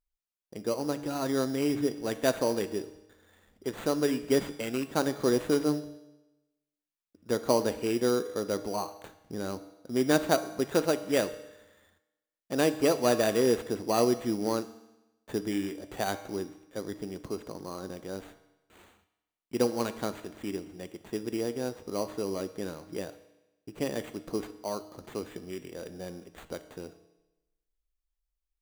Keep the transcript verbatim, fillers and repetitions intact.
and go, oh my God, you're amazing. Like, that's all they do. If somebody gets any kind of criticism, they're called a hater or they're blocked, you know? I mean, that's how, because like, yeah, and I get why that is, because why would you want to be attacked with everything you post online, I guess? You don't want a constant feed of negativity, I guess, but also like, you know, yeah, you can't actually post art on social media and then expect to